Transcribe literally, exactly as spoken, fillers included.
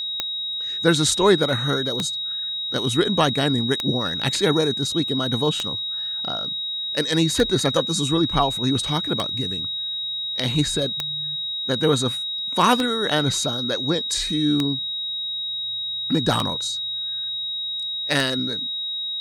There's a story that I heard that was that was written by a guy named Rick Warren. Actually, I read it this week in my devotional. Uh, and, and he said this. I thought this was really powerful. He was talking about giving. And he said that there was a father and a son that went to McDonald's. And